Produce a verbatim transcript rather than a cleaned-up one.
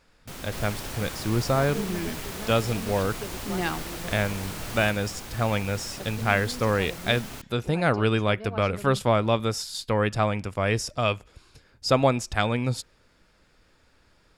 attempts to commit suicide, mm-hmm. doesn't work. No. And then is telling this entire story. I, the thing I really liked about it, first of all, I love this storytelling device of someone's telling the story.